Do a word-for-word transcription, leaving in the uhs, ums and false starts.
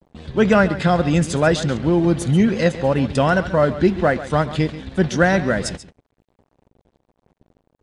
We're going to cover the installation of Wilwood's new F-Body Dynapro Big Brake front kit for drag racing.